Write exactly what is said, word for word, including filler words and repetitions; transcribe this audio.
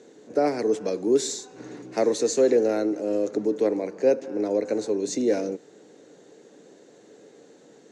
Kita harus bagus, harus sesuai dengan uh, kebutuhan market, menawarkan solusi yang